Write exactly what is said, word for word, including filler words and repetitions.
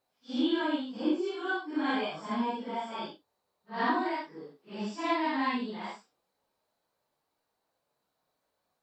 黄色い点字ブロックまでお下がりください。まもなく列車が参ります。